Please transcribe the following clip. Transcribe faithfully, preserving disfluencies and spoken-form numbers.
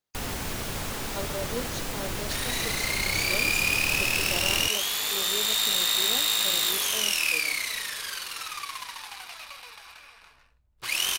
El rebuig a aquestes substitucions suposarà l'exclusió definitiva de la llista d'espera.